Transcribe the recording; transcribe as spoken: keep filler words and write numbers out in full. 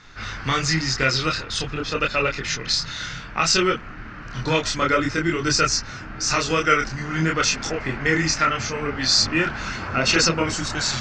მანძილის გაზრდა სოფლებსა და ქალაქებს შორის. ასევე გვაქვს მაგალითები, როდესაც საზღვარგარეთ მივლინებაში მყოფი მერიის თანამშრომლების მიერ შესაბამის უწყის